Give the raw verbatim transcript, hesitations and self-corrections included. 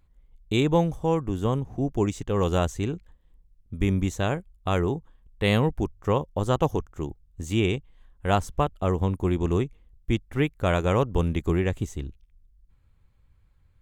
এই বংশৰ দুজন সুপৰিচিত ৰজা আছিল বিম্বিছাৰ আৰু তেওঁৰ পুত্ৰ অজাতশত্ৰু, যিয়ে ৰাজপাট আৰোহণ কৰিবলৈ পিতৃক কাৰাগাৰত বন্দী কৰি ৰাখিছিল।